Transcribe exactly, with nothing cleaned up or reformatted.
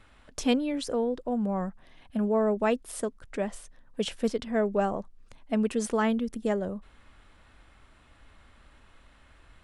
ten years old or more, and wore a white silk dress which fitted her well, and which was lined with yellow.